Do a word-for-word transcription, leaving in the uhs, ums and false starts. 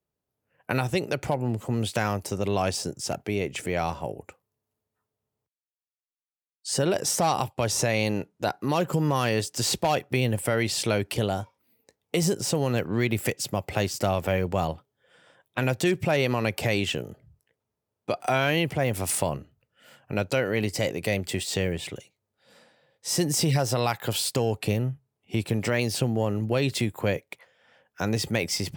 And I think the problem comes down to the license that B H V R hold. So let's start off by saying that Michael Myers, despite being a very slow killer, isn't someone that really fits my playstyle very well. And I do play him on occasion, but I only play him for fun, and I don't really take the game too seriously. Since he has a lack of stalking, he can drain someone way too quick, and this makes his